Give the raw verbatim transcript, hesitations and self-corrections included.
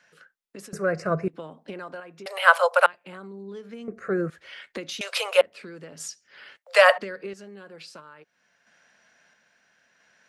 This is what I tell people, you know, that I didn't have hope, but I am living proof that you can get through this, that there is another side.